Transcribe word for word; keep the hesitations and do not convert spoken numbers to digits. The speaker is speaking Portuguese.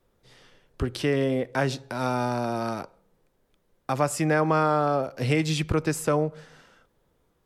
Porque a, a, a vacina é uma rede de proteção